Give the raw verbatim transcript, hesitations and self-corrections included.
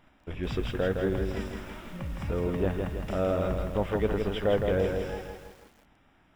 with your subscribers. So yeah, uh, don't forget to subscribe, guys.